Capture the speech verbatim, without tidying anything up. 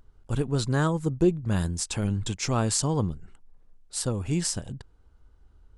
But it was now the big man's turn to try Solomon. So he said,